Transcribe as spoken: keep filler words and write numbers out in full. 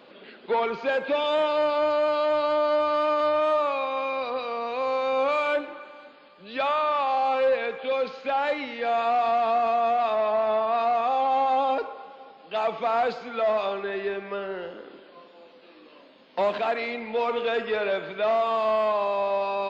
گلستان جای تو صیاد، قفس لانه من، آخرین مرغ گرفتار.